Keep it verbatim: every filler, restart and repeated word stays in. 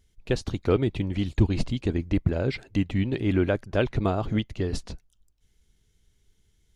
Castricum est une ville touristique avec des plages, des dunes et le lac d'Alkmaar Uitgeest.